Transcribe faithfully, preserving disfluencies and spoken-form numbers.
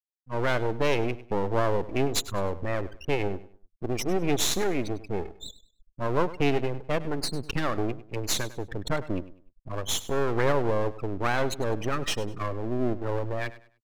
or rather they, for while it is called Mammoth Cave, it is really a series of caves, are located in Edmonson County in central Kentucky, on a spur railroad from Glasgow Junction on the Louisville and